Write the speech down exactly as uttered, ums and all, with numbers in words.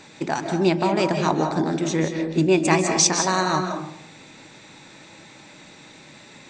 的，就面包类的话，我可能就是里面加一些沙拉啊。